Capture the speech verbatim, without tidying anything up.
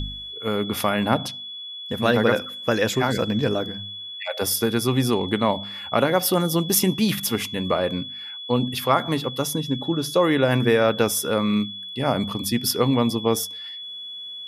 äh, gefallen hat. Ja, vor allem, weil, er, weil er schuld ist an der Niederlage. Ja, das, das sowieso, genau. Aber da gab es so, so ein bisschen Beef zwischen den beiden. Und ich frage mich, ob das nicht eine coole Storyline wäre, dass, ähm, ja, im Prinzip es irgendwann sowas